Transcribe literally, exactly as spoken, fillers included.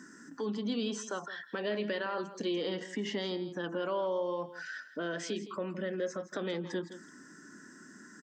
punti di vista, magari per altri è efficiente, però eh, sì, comprende esattamente.